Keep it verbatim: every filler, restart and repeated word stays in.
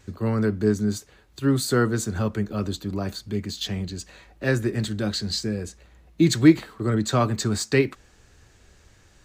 growing their business through service and helping others through life's biggest changes. As the introduction says, each week we're going to be talking to a state